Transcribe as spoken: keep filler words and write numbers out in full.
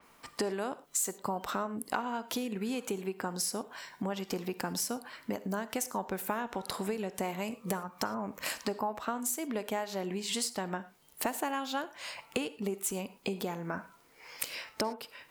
De là, c'est de comprendre, ah ok, lui est élevé comme ça, moi j'ai été élevé comme ça. Maintenant, qu'est-ce qu'on peut faire pour trouver le terrain d'entente, de comprendre ses blocages à lui justement, face à l'argent et les tiens également. Donc,